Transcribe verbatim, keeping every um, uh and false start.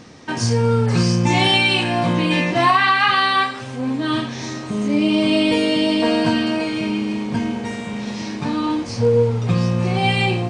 Tuesday you'll be back for my thing. On Tuesday